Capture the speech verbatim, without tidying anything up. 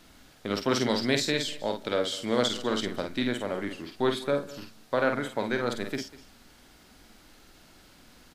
En los próximos meses, otras nuevas escuelas infantiles van a abrir sus puertas para responder a las necesidades